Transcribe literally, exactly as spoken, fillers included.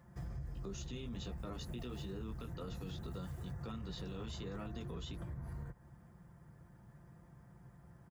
Kostüümi saab pärast pidusid edukalt taaskasutada ning kanda selle osi eraldi koos